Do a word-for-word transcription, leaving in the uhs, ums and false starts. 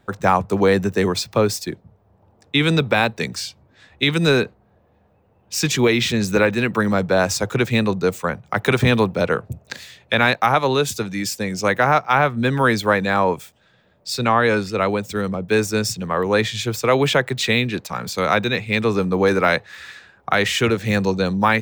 worked out the way that they were supposed to. Even the bad things, even the situations that I didn't bring my best, I could have handled different. I could have handled better. And I, I have a list of these things. Like I, ha- I have memories right now of scenarios that I went through in my business and in my relationships that I wish I could change at times. So I didn't handle them the way that I I should have handled them. My